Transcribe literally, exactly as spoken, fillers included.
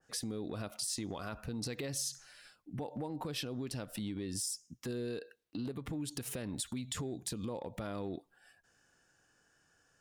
and we'll, we'll have to see what happens. I guess what one question I would have for you is the Liverpool's defence. We talked a lot about